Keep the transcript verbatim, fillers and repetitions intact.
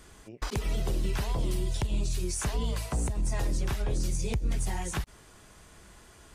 Can't you see? Sometimes your words just hypnotize me.